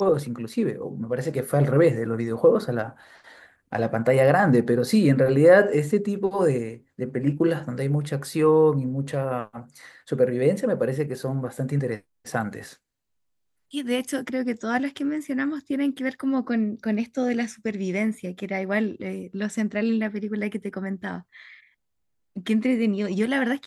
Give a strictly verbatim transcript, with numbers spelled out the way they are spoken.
juegos inclusive, o me parece que fue al revés, de los videojuegos a la, a la pantalla grande, pero sí, en realidad este tipo de, de películas donde hay mucha acción y mucha supervivencia me parece que son bastante interesantes. Y de hecho creo que todas las que mencionamos tienen que ver como con, con esto de la supervivencia, que era igual eh, lo central en la película que te comentaba. Qué entretenido. Yo la verdad es